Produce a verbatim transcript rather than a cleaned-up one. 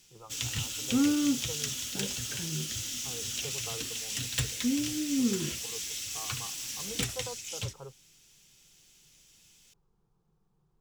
油断かなと思って、一緒に確かに、はい、行ったことあると思うんですけど、そういうところとか、まあアメリカだったらカル